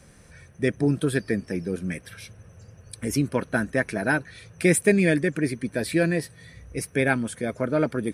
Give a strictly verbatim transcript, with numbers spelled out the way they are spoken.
de punto setenta y dos metros. Es importante aclarar que este nivel de precipitaciones esperamos que, de acuerdo a la proyección